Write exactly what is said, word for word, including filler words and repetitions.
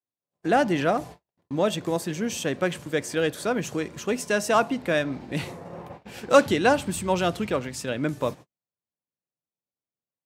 là déjà, moi j'ai commencé le jeu, je savais pas que je pouvais accélérer et tout ça, mais je trouvais, je trouvais que c'était assez rapide quand même. Mais... ok, là je me suis mangé un truc alors que j'ai accéléré, même pas.